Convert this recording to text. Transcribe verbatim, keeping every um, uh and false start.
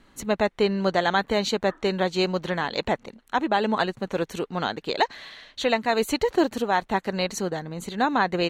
සිම පැත්තෙන් මුදල් අමාත්‍යාංශය පැත්තෙන් රජයේ මුද්‍රණාලය පැත්තෙන්. අපි බලමු අලුත්ම තොරතුරු මොනවද කියලා. ශ්‍රී ලංකාවේ සිට තොරතුරු වාර්තාකරණයට සූදානම්ින් සිටිනවා මාධ්‍යවේදී